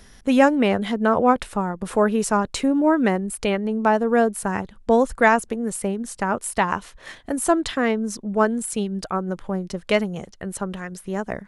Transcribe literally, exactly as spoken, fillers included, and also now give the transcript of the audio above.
The young man had not walked far before he saw two more men standing by the roadside, both grasping the same stout staff, and sometimes one seemed on the point of getting it, and sometimes the other.